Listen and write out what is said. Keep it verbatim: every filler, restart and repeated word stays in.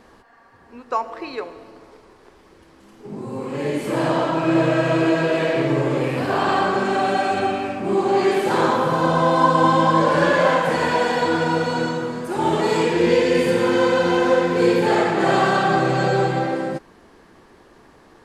Nous t'en prions. Pour les hommes, pour les femmes, pour les enfants de la terre, ton Église qui t'acclame.